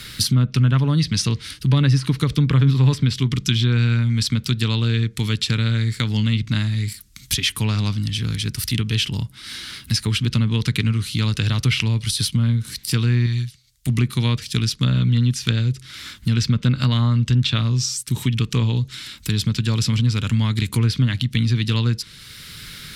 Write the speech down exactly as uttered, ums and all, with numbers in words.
jsme to nedávalo ani smysl. To byla neziskovka v tom pravém slova smyslu, protože my jsme to dělali po večerech a volných dnech, při škole hlavně, že? Takže to v té době šlo. Dneska už by to nebylo tak jednoduché, ale tehdy to šlo a prostě jsme chtěli publikovat, chtěli jsme měnit svět, měli jsme ten elán, ten čas, tu chuť do toho, takže jsme to dělali samozřejmě zadarmo a kdykoliv jsme nějaký peníze vydělali,